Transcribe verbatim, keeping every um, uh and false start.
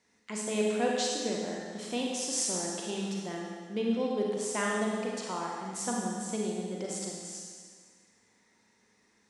As they approached the river, the faint susurrus came to them, mingled with the sound of a guitar and someone singing in the distance.